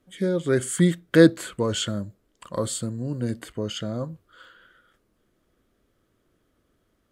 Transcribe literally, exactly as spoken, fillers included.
که رفیقت باشم، آسمونت باشم.